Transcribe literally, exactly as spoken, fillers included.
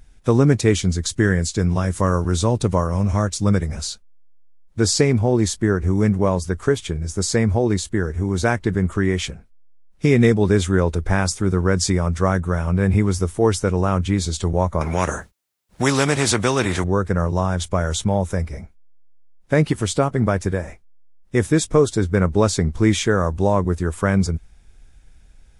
The limitations experienced in life are a result of our own hearts limiting us. The same Holy Spirit who indwells the Christian is the same Holy Spirit who was active in creation. He enabled Israel to pass through the Red Sea on dry ground, and He was the force that allowed Jesus to walk on water. We limit His ability to work in our lives by our small thinking. Thank you for stopping by today. If this post has been a blessing, please share our blog with your friends and